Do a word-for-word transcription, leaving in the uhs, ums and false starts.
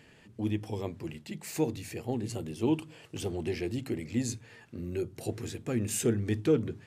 ou des programmes politiques fort différents les uns des autres. Nous avons déjà dit que l'Église ne proposait pas une seule méthode